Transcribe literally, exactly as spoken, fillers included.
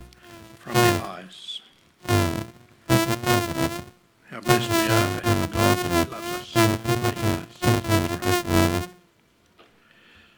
from the eyes. How blessed we are to have a God who loves us.